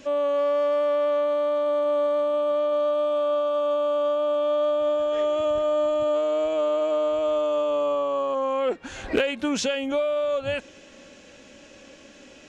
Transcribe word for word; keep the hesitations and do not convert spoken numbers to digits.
Leituzaingo